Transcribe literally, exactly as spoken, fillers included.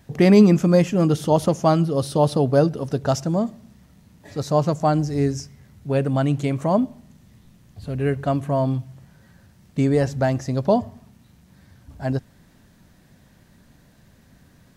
Obtaining information on the source of funds or source of wealth of the customer. So source of funds is where the money came from. So did it come from D B S Bank Singapore? And the